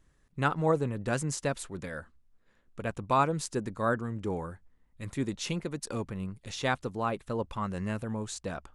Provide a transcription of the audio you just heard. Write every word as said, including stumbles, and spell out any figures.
Not more than a dozen steps were there, but at the bottom stood the guardroom door, and through the chink of its opening a shaft of light fell upon the nethermost step.